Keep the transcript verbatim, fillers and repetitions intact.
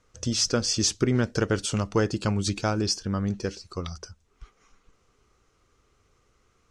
L'artista si esprime attraverso una poetica musicale estremamente articolata.